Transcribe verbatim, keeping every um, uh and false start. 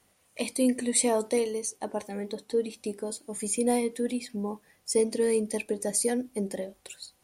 Esto incluye a hoteles, apartamentos turísticos, oficinas de turismo, centro de interpretación, entre otros.